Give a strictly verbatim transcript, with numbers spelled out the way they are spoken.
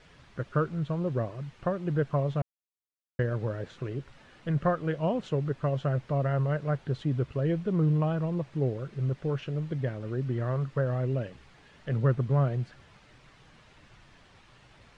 The curtains on the rod, partly because I there where I sleep, and partly also because I thought I might like to see the play of the moonlight on the floor in the portion of the gallery beyond where I lay, and where the blinds